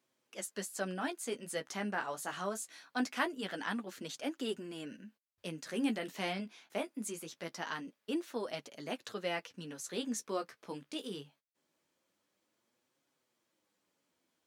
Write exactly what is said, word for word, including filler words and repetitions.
ist bis zum neunzehnten September außer Haus und kann Ihren Anruf nicht entgegennehmen. In dringenden Fällen wenden Sie sich bitte an info at elektrowerk Regensburg punkt de.